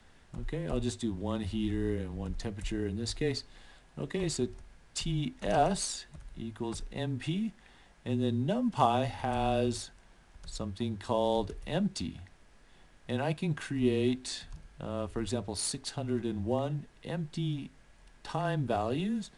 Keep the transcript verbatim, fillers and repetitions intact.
Okay, I'll just do one heater and one temperature in this case. Okay, so T S equals M P, and then NumPy has something called empty, and I can create uh, for example six hundred one empty time values,